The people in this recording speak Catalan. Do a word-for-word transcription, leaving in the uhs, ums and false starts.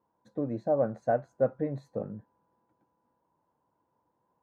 Estudis Avançats de Princeton.